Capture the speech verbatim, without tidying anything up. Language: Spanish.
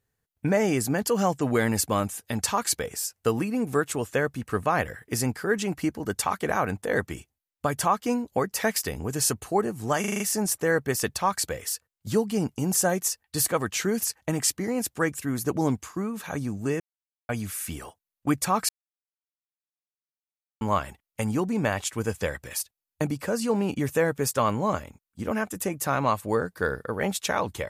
May is Mental Health Awareness Month, and Talkspace, the leading virtual therapy provider, is encouraging people to talk it out in therapy. By talking or texting with a supportive, licensed therapist at Talkspace, you'll gain insights, discover truths, and experience breakthroughs that will improve how you live, how you feel. With Talkspace online, and you'll be matched with a therapist. And because you'll meet your therapist online, you don't have to take time off work or arrange childcare.